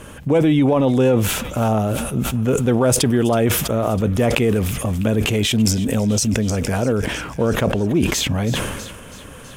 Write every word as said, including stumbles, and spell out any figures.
whether you want to live uh, the, the rest of your life uh, of a decade of, of medications and illness and things like that, or or a couple of weeks, right?